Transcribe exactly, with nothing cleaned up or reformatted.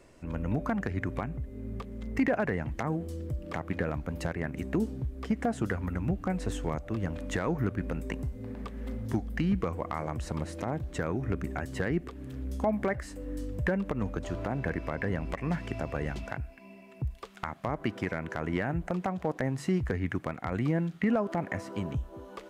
menemukan kehidupan? Tidak ada yang tahu, tapi dalam pencarian itu, kita sudah menemukan sesuatu yang jauh lebih penting. Bukti bahwa alam semesta jauh lebih ajaib, kompleks, dan penuh kejutan daripada yang pernah kita bayangkan. Apa pikiran kalian tentang potensi kehidupan alien di lautan es ini?